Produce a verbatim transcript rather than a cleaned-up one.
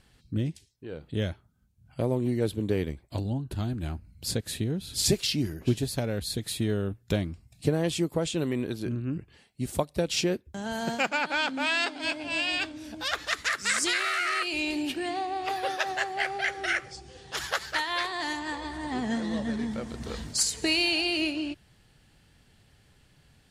Me? Yeah. Yeah. How long have you guys been dating? A long time now. Six years. Six years? We just had our six-year thing. Can I ask you a question? I mean, is it... Mm-hmm. You fucked that shit? Sweet.